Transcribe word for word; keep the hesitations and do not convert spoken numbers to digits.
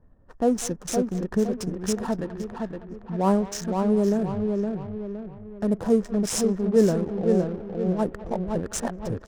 Face of the southern declivity was covered, wild shrubbery alone, an occasional silver willow or white poplar accepted.